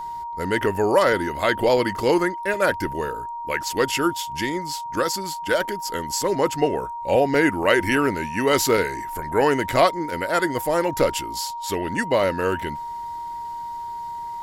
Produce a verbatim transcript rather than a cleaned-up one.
They make a variety of high-quality clothing and activewear, like sweatshirts, jeans, dresses, jackets, and so much more. All made right here in the U S A, from growing the cotton and adding the final touches. So when you buy American